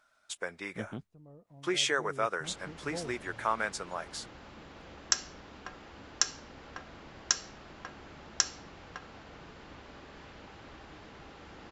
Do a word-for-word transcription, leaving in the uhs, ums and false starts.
Bendiga. Mm-hmm. Please share with others and please leave your comments and likes.